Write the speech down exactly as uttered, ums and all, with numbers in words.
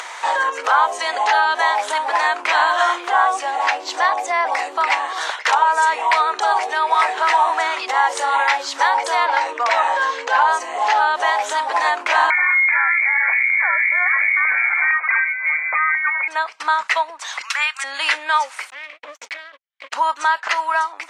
Bombs in the club and sleeping in the club. Lights on reach my telephone. Call all you want, but no one home. And your lights on reach my telephone. Bombs in the club and sleeping in the club. Up my phone, make me leave no. Put my coat on,